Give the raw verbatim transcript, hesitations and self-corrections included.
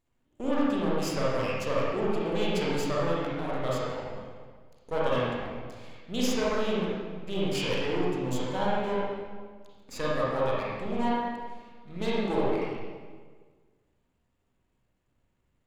Ultimo mister Ray, cioè l'ultimo vince il mister Ray arriva secondo. Quota ventuno. mister Ray vince l'ultimo secondo, sempre a quota ventuno. Mengoni